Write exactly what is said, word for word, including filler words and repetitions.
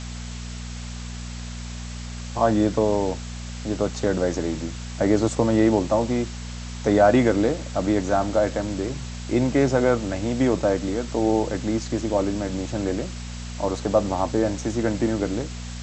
हाँ ये तो ये तो अच्छी एडवाइस रहेगी। आई गेस उसको मैं यही बोलता हूँ कि तैयारी कर ले, अभी एग्ज़ाम का अटैम्प्ट दे, इन केस अगर नहीं भी होता है क्लियर तो एटलीस्ट किसी कॉलेज में एडमिशन ले ले और उसके बाद वहाँ पे एनसीसी कंटिन्यू कर ले।